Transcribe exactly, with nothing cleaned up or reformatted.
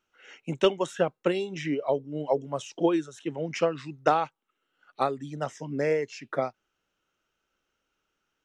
Então você aprende algum, algumas coisas que vão te ajudar ali na fonética,